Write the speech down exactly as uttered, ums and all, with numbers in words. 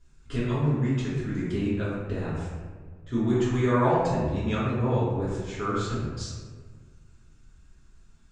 can only reach it through the gate of death, to which we are all tending young and old with sure suits.